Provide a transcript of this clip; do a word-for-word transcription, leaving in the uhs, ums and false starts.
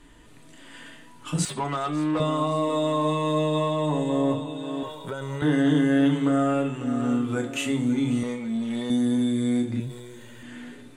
حسبنا الله و نعم الوکیل